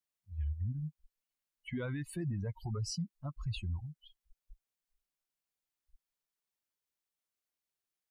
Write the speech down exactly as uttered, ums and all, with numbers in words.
virgule, tu avais fait des acrobaties impressionnantes.